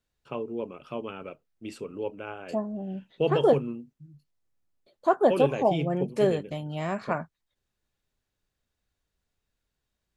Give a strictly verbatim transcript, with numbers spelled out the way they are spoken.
เข้าร่วมอ่ะเข้ามาแบบมีส่วนร่วมได้ใช่เพราะถ้าเกิดบางคนถ้าเกิเพราะหดเจ้าลายๆที่ของวันผมเคยเกิดเห็นเนี่ยอย่างเงี้ยครับค่ะ